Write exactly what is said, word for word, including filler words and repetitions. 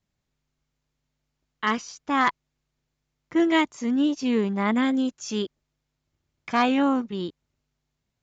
明日、くがつにじゅうしちにち、火曜日。